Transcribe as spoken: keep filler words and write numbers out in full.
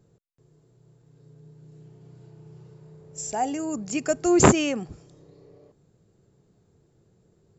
салют дико тусим